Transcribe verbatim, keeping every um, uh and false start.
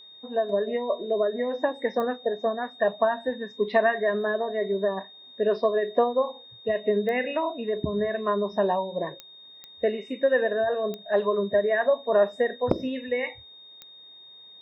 Las valio, lo valiosas que son las personas capaces de escuchar al llamado de ayudar, pero sobre todo de atenderlo y de poner manos a la obra. Felicito de verdad al, al voluntariado por hacer posible